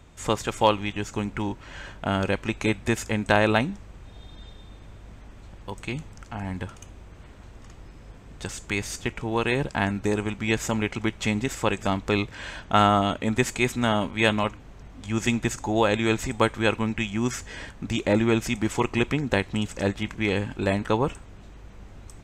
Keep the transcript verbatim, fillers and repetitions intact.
First of all, we're just going to uh, replicate this entire line. Okay, and just paste it over here, and there will be uh, some little bit changes. For example, uh, in this case now we are not using this Go L U L C, but we are going to use the L U L C before clipping. That means L G B P land cover.